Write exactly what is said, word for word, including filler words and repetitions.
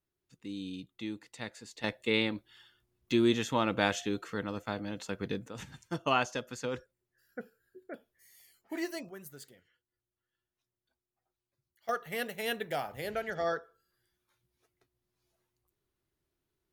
the Duke Texas Tech game. Do we just want to bash Duke for another five minutes like we did the, the last episode? Who do you think wins this game? Heart, hand, hand to God. Hand on your heart.